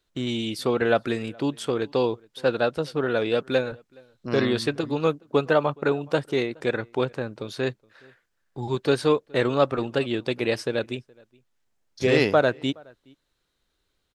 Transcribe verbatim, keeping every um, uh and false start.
y sobre la plenitud, sobre todo. O sea, trata sobre la vida plena. Pero yo Mm, siento que uno encuentra más preguntas que, que respuestas. Entonces, justo eso era una pregunta que yo te quería hacer a ti. ¿Qué es sí. para ti?